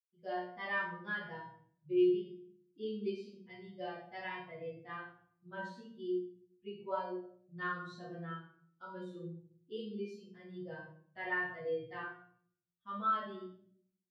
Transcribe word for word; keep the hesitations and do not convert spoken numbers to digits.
ꯇꯔꯥꯃꯉꯥꯗ very, ꯏꯪ ꯂꯤꯁꯤꯡ ꯑꯅꯤꯒ ꯇꯔꯥꯇꯔꯦꯠꯇ ꯃꯁꯤꯒꯤ ꯄ꯭ꯔꯤꯀ꯭ꯋꯜ ꯅꯥꯝ ꯁꯕꯥꯅꯥ ꯑꯃꯁꯨꯡ ꯏꯪ ꯂꯤꯁꯤꯡ ꯑꯅꯤꯒ ꯇꯔꯥꯇꯔꯦꯠꯇ ꯍꯃꯥꯔꯤ